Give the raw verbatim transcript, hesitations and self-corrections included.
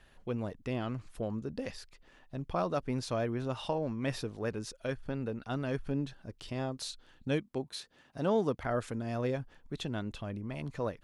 when let down, formed the desk, and piled up inside was a whole mess of letters, opened and unopened, accounts, notebooks, and all the paraphernalia which an untidy man collects.